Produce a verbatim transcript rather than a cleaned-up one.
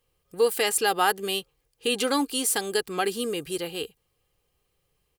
وہ فیصل آباد میں ہجڑوں کی سنگت مڑھی میں بھی رہے۔